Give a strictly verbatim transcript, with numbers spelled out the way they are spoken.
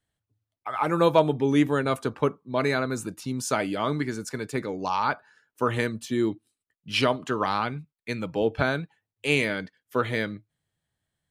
I don't know if I'm a believer enough to put money on him as the team Cy Young, because it's going to take a lot for him to jump Duran in the bullpen and for him